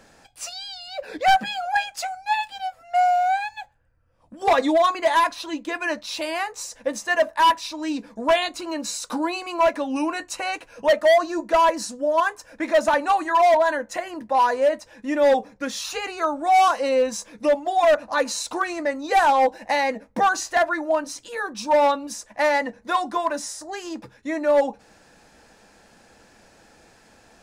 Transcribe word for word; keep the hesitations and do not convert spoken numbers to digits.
T, you're being way too negative, man! What, you want me to actually give it a chance? Instead of actually ranting and screaming like a lunatic, like all you guys want? Because I know you're all entertained by it. You know, the shittier Raw is, the more I scream and yell and burst everyone's eardrums, and they'll go to sleep, you know...